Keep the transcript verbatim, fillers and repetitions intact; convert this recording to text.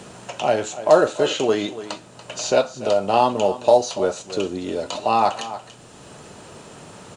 I've artificially set the nominal pulse width to the uh, clock